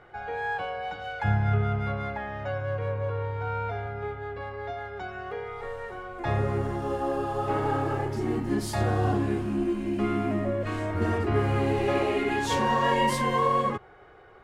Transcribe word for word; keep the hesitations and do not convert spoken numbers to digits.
Star